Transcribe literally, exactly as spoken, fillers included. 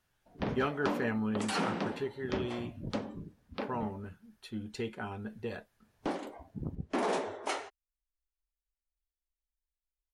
Younger families are particularly prone to take on debt.